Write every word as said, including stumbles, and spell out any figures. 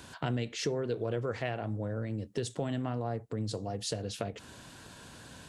I make sure that whatever hat I'm wearing at this point in my life brings a life satisfaction.